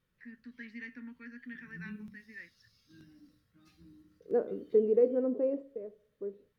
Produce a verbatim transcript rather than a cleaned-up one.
que tu tens direito a uma coisa que na realidade não tens direito. Não, tem direito, mas não tem acesso, pois.